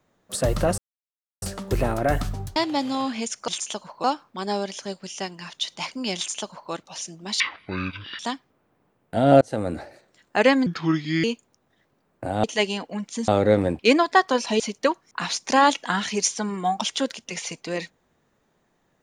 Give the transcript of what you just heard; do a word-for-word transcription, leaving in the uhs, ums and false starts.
сайтаас хүлээн аваарай. Сайн уу хэсэг ярилцлага өгөө. Манай урилгыг хүлээн авч дахин ярилцлага өгөхөөр болсонд маш баярлалаа. Аа сайн байна. Орой минь төргий. Лагийн үндсэн орой минь. Энэ удаад бол хоёр сэдв Австралид анх ирсэн монголчууд гэдэг сэдвээр